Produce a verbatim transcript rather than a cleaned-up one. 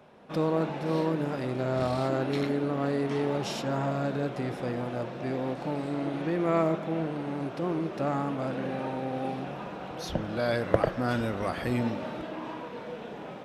تردون إلى عالم الغيب والشهادة فينبئكم بما كنتم تعملون. بسم الله الرحمن الرحيم.